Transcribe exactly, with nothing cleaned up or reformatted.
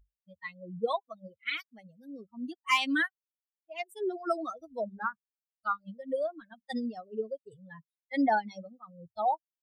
thì toàn người dốt và người ác và những cái người không giúp em á, thì em sẽ luôn luôn ở cái vùng đó. Còn những cái đứa mà nó tin vào vô cái chuyện là trên đời này vẫn còn người tốt,